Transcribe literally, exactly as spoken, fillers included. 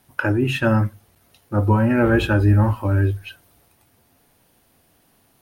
قوی شم و با این روش از ایران خارج بشم.